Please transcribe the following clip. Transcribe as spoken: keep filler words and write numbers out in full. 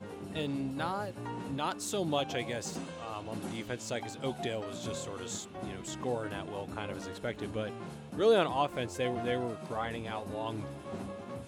and not not so much, I guess, um, on the defense side, because Oakdale was just sort of, you know, scoring at will, kind of as expected. But really on offense, they were they were grinding out long